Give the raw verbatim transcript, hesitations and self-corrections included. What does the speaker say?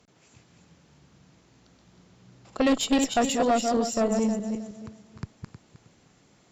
включить хочу лосось один